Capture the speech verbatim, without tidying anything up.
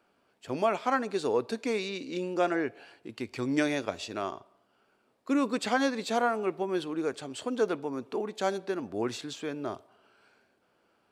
정말 하나님께서 어떻게 이 인간을 이렇게 경영해 가시나. 그리고 그 자녀들이 자라는 걸 보면서 우리가 참 손자들 보면 또 우리 자녀 때는 뭘 실수했나.